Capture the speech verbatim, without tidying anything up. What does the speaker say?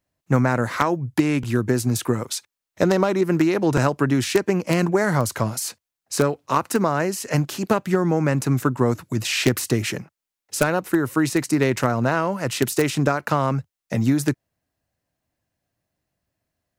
no matter how big your business grows. And they might even be able to help reduce shipping and warehouse costs. So optimize and keep up your momentum for growth with ShipStation. Sign up for your free sixty-day trial now at ShipStation dot com and use the